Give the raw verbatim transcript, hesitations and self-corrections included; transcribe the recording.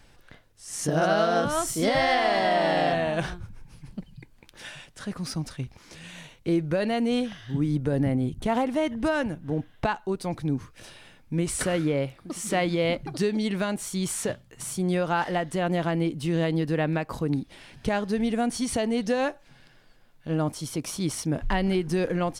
Sorcière. Très concentrée. Et bonne année, oui, bonne année, car elle va être bonne. Bon, pas autant que nous. Mais ça y est, ça y est, deux mille vingt-six signera la dernière année du règne de la Macronie. Car deux mille vingt-six, année de l'antisexisme, année de l'anti...